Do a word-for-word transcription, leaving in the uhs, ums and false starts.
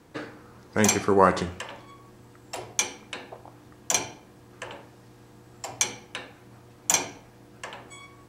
Thank you for watching.